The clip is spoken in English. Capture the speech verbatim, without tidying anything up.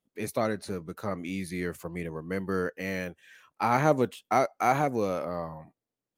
it started to become easier for me to remember. And I have a I, I have a um